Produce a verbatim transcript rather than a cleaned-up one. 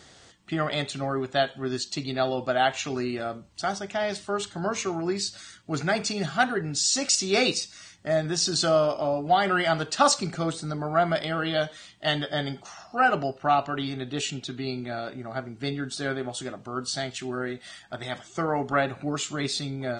Pino Antonori with that with his Tignanello, but actually um, Sasakaya's first commercial release was nineteen sixty-eight. And this is a, a winery on the Tuscan coast in the Maremma area, and an incredible property. In addition to being, uh, you know, having vineyards there, they've also got a bird sanctuary. Uh, they have a thoroughbred horse racing uh,